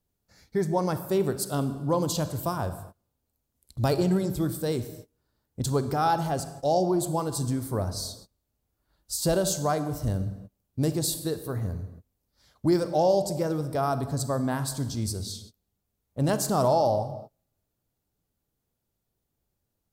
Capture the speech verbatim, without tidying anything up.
Here's one of my favorites, um, Romans chapter five. By entering through faith into what God has always wanted to do for us, set us right with him, make us fit for him. We have it all together with God because of our Master Jesus. And that's not all.